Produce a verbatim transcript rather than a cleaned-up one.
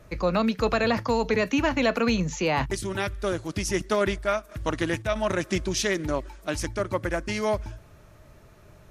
económico para las cooperativas de la provincia. Es un acto de justicia histórica porque le estamos restituyendo al sector cooperativo